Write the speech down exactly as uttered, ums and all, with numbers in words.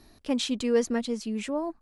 Can she do as much as usual?